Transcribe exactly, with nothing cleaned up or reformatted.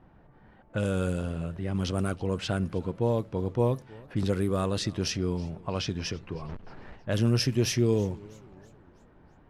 eh, diguem, es va anar col·lapsant a poc a poc, a poc a poc, fins a arribar a la situació, a la situació actual. És una situació